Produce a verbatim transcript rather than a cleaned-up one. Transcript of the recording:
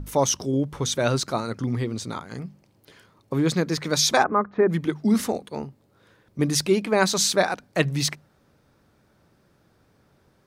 for at skrue på sværhedsgraden af Gloomhaven-scenarier, ikke? Og vi var sådan, at det skal være svært nok til, at vi bliver udfordret, men det skal ikke være så svært, at vi skal